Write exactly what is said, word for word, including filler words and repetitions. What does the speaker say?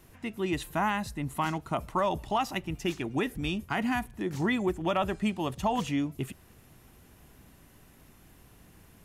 practically as fast in Final Cut Pro, plus I can take it with me. I'd have to agree with what other people have told you. If